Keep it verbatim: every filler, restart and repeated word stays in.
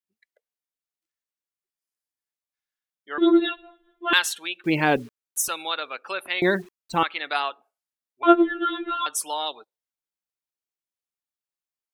Last week we had somewhat of a cliffhanger talking about what God's law was.